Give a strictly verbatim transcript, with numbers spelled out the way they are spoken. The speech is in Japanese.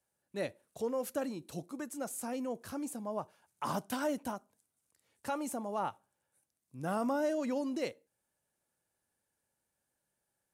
ね、このふたりに特別な才能を神様は与えた。神様は名前を呼んで